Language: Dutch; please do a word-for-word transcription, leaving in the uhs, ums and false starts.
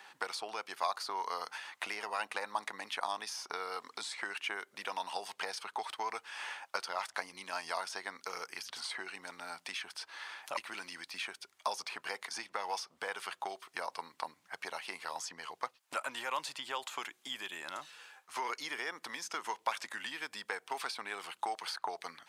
Bij de solder heb je vaak zo uh, kleren waar een klein mankementje aan is, uh, een scheurtje die dan aan halve prijs verkocht worden. Uiteraard kan je niet na een jaar zeggen, uh, er zit een scheur in mijn uh, t-shirt, ja. ik wil een nieuwe t-shirt. Als het gebrek zichtbaar was bij de verkoop, ja, dan, dan heb je daar geen garantie meer op. Hè. Ja, en die garantie die geldt voor iedereen, hè? Voor iedereen, tenminste voor particulieren die bij professionele verkopers kopen.